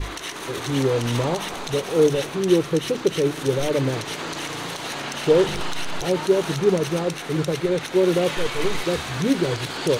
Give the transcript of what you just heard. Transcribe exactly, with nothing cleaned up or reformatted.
that he will not, that, or that he will participate without a match. So, I still have to do my job, and if I get escorted out by police, that's you guys' choice.